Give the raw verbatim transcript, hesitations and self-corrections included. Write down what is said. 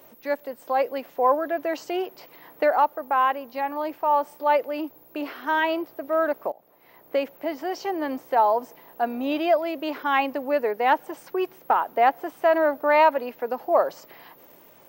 drifted slightly forward of their seat. Their upper body generally falls slightly behind the vertical. They've positioned themselves immediately behind the wither. That's the sweet spot. That's the center of gravity for the horse.